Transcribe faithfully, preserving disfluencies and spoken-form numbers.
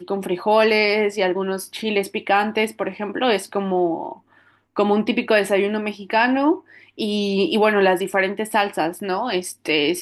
con frijoles y algunos chiles picantes, por ejemplo, es como, como un típico desayuno mexicano y, y bueno, las diferentes salsas, ¿no? Este,